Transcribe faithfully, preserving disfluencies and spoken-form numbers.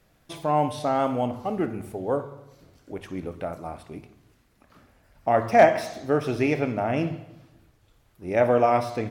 from Psalm one hundred four, which we looked at last week. Our text, verses eight and nine, the everlasting